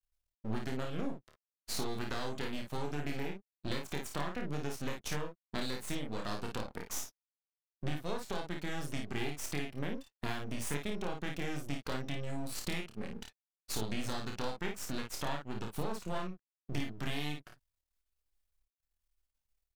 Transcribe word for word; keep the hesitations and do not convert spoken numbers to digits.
within a loop. So without any further delay, let's get started with this lecture and let's see what are the topics. The first topic is the break statement and the second topic is the continue statement. So these are the topics. Let's start with the first one, the break